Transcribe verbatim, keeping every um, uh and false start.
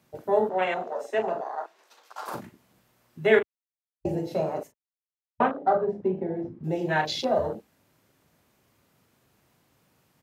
program or seminar, there is a chance one of the speakers may not show